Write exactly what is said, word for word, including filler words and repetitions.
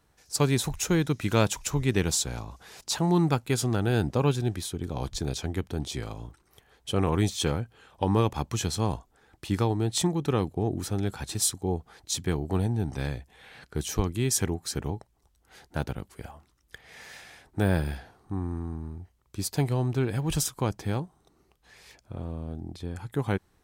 서디 속초에도 비가 촉촉이 내렸어요. 창문 밖에서 나는 떨어지는 빗소리가 어찌나 정겹던지요. 저는 어린 시절 엄마가 바쁘셔서 비가 오면 친구들하고 우산을 같이 쓰고 집에 오곤 했는데 그 추억이 새록새록 나더라고요. 네, 음, 비슷한 경험들 해보셨을 것 같아요. 어, 이제 학교 갈